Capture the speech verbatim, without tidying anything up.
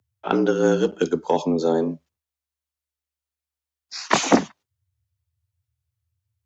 andere Rippe gebrochen sein.